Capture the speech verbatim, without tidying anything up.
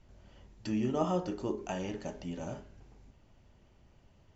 Do YOU know How to Cook Air Karthira